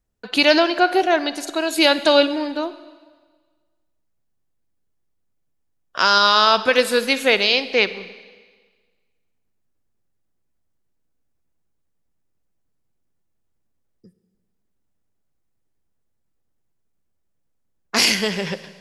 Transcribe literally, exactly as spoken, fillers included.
Shakira es la única que realmente es conocida en todo el mundo. Ah, pero eso es diferente.